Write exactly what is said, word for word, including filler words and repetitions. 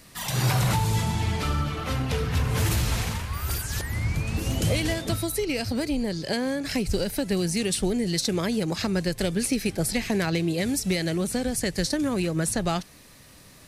إلى تفاصيل أخبارنا الآن، حيث أفاد وزير الشؤون الاجتماعية محمد الطرابلسي في تصريح إعلامي أمس بأن الوزارة ستجتمع يوم السبت